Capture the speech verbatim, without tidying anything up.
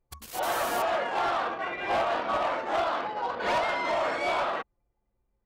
One more time! One more time!